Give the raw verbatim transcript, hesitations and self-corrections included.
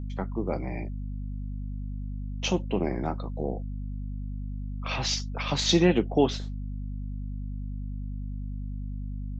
四角がね、ちょっとね、なんかこう、走、走れるコース